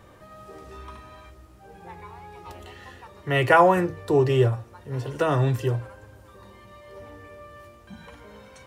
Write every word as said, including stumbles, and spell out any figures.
Me cago en tu tía. Y me salta el anuncio.